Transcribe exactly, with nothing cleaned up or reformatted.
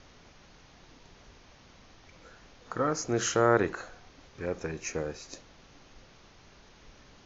красный шарик пятая часть